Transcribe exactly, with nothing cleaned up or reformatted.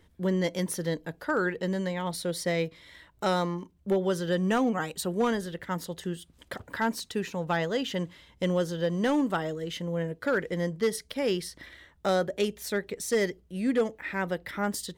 when the incident occurred. And then they also say, um, well, was it a known right? So one, is it a constitu- constitutional violation, and was it a known violation when it occurred? And in this case, uh, the Eighth Circuit said you don't have a consti-